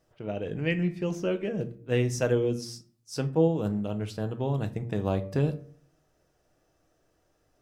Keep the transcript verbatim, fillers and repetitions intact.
about it. It made me feel so good. They said it was simple and understandable, and I think they liked it.